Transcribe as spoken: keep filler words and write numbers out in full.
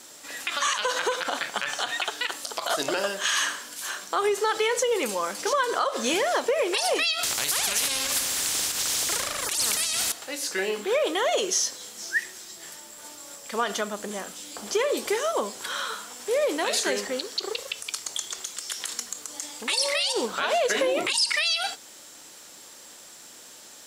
Boxing man. Oh, he's not dancing anymore. Come on. Oh, yeah. Very nice. Ice cream. Very nice. Come on, jump up and down. There you go. Very nice ice cream. Ice cream. Ooh, hi, ice cream. Ice cream.